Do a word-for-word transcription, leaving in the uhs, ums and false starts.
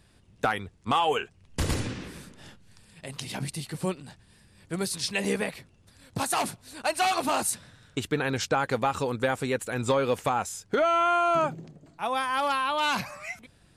Dein Maul! Endlich habe ich dich gefunden. Wir müssen schnell hier weg. Pass auf! Ein Säurefass! Ich bin eine starke Wache und werfe jetzt ein Säurefass. Ja! Aua, aua, aua!